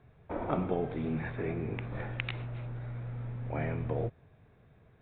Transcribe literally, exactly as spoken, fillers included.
Unbolting things. Wham bolt.